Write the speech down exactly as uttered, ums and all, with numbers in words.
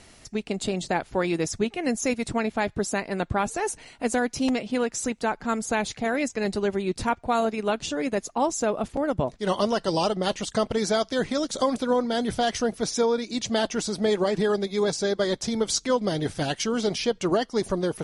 We can change that for you this weekend and save you twenty-five percent in the process, as our team at helix sleep dot com slash carry is going to deliver you top quality luxury that's also affordable. You know, unlike a lot of mattress companies out there, Helix owns their own manufacturing facility. Each mattress is made right here in the U S A by a team of skilled manufacturers and shipped directly from their